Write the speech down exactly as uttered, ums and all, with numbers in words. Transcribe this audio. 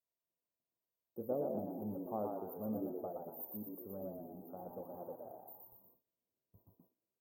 Development in the park was limited by the steep terrain and fragile habitats.